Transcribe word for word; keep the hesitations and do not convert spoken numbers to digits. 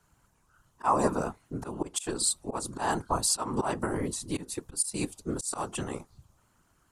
However, "The Witches" was banned by some libraries due to perceived misogyny.